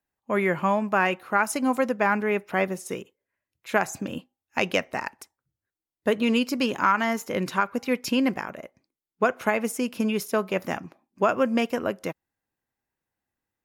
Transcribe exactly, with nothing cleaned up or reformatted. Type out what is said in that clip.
or your home by crossing over the boundary of privacy. Trust me, I get that. But you need to be honest and talk with your teen about it. What privacy can you still give them? What would make it look different?